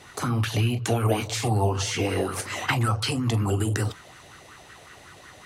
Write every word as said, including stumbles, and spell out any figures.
Complete the ritual, Shiv, and your kingdom will be built.